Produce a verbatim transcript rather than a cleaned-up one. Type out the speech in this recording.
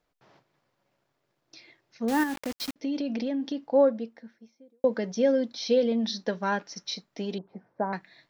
Влад, а четыре гренки Кобиков и Серега делают челлендж двадцать четыре часа.